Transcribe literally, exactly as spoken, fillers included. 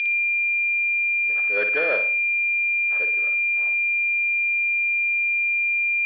Mister Adair, said Durrance.